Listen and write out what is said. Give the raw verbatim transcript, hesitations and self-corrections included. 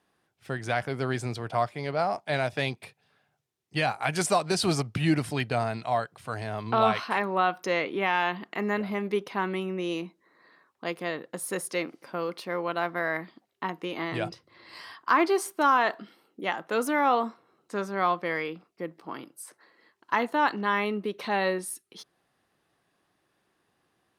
for exactly the reasons we're talking about. And I think, yeah, I just thought this was a beautifully done arc for him. Oh, like, I loved it. Yeah. And then him becoming the, like, a assistant coach or whatever at the end. Yeah. I just thought, yeah, those are all, those are all very good points. I thought nine because he,